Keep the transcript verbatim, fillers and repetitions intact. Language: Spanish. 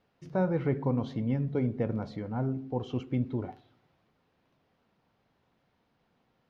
Artista de reconocimiento internacional por sus pinturas.